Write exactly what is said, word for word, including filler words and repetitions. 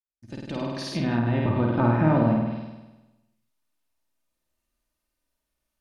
The dogs in our neighborhood are howling.